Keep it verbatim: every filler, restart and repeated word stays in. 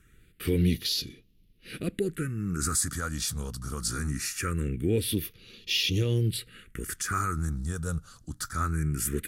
komiksy. A potem zasypialiśmy odgrodzeni ścianą głosów, śniąc pod czarnym niebem utkanym złotymi